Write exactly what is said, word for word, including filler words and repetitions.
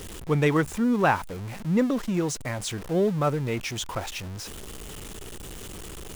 When they were through laughing, Nimbleheels answered Old Mother Nature's questions.